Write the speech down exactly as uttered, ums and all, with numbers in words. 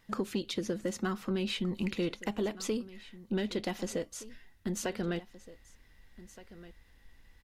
Clinical features of this malformation include epilepsy, motor deficits, and psychomotor